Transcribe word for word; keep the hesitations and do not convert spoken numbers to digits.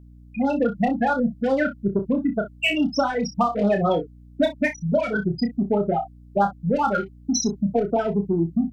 And their ten-pound springer with the pushes of any size copperhead hose. Quick Fix water to sixty-four thousand. That's water to sixty-four thousand for you.